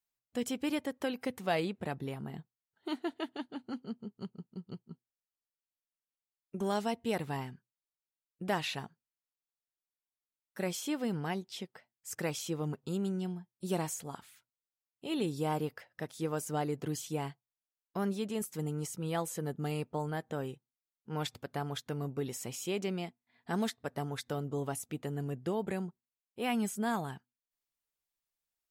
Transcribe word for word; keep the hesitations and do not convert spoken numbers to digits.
то теперь это только твои проблемы. Глава первая. Даша. Красивый мальчик с красивым именем Ярослав. Или Ярик, как его звали друзья. Он единственный не смеялся над моей полнотой. Может, потому что мы были соседями, а может, потому что он был воспитанным и добрым. Я не знала.